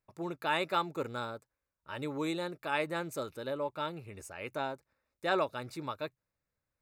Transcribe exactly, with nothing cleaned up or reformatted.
पूण कांय काम करनात आनी वयल्यान कायद्यान चलतल्या लोकांक हिणसायतात त्या लोकांची म्हाका